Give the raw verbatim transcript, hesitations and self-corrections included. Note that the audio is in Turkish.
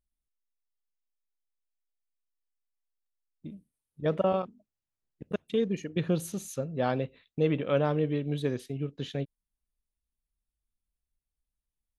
Ya da şey düşün, bir hırsızsın. Yani ne bileyim, önemli bir müzedesin, yurt dışına